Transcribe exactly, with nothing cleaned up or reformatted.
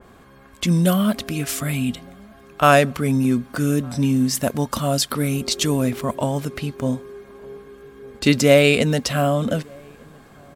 Do not be afraid. I bring you good news that will cause great joy for all the people. Today in the town of